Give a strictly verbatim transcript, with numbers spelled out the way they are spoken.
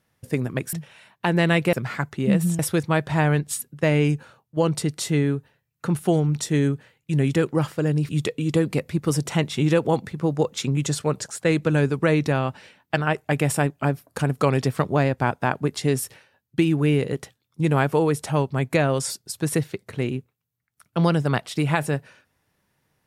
thing that makes, and then I get them happiest. Mm-hmm. Yes, with my parents, they wanted to conform to, you know, you don't ruffle any, you don't, you don't get people's attention. You don't want people watching. You just want to stay below the radar. And I, I guess I, I've kind of gone a different way about that, which is be weird. You know, I've always told my girls specifically, and one of them actually has a